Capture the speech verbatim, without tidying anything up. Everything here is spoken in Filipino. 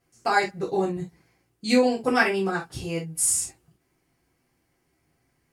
start doon. Yung, kunwari may mga kids.